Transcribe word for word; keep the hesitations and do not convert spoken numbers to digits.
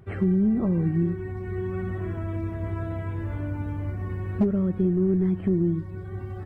چنین آیی مراد ما نجویی